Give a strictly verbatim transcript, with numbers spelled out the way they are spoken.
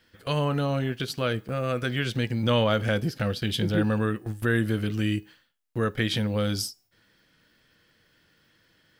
oh no, you're just like, uh, that you're just making, no, I've had these conversations. I remember very vividly where a patient was